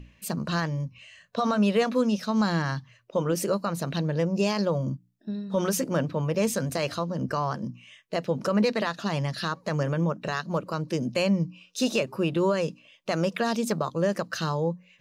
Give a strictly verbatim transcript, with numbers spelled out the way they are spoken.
สัมพันธ์พอมามีเรื่องพวกนี้เข้ามาผมรู้สึกว่าความสัมพันธ์มันเริ่มแย่ลงผมรู้สึกเหมือนผมไม่ได้สนใจเขาเหมือนก่อนแต่ผมก็ไม่ได้ไปรักใครนะครับแต่เหมือนมันหมดรักหมดความตื่นเต้นขี้เกียจคุยด้วยแต่ไม่กล้าที่จะบอกเลิกกับเขา